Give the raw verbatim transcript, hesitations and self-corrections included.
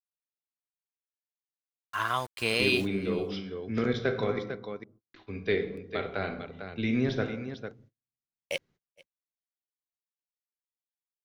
Ah, I Windows no és de codi, conté, per tant, línies de